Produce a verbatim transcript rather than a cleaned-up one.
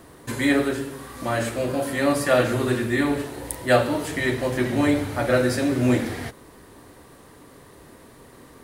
Perdas, mas com confiança e a ajuda de Deus e a todos que contribuem, agradecemos muito.